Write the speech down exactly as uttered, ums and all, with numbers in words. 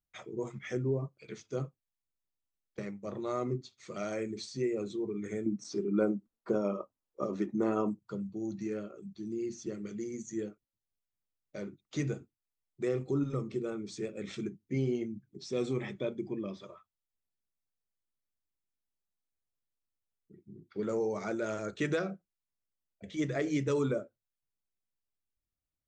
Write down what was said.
روح حلوة عرفتها، تعمل برنامج فهاي نفسي أزور الهند، سريلانكا، آه، فيتنام، كمبوديا، اندونيسيا، ماليزيا، ال- كده. ديل كلهم كده أنا نفسي، الفلبين، نفسي أزور الحتات دي كلها صراحة. ولو على كده أكيد أي دولة.